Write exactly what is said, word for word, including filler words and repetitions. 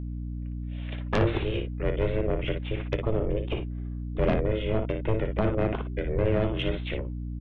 Ainsi, le deuxième objectif économique de la mesure était de permettre une meilleure gestion.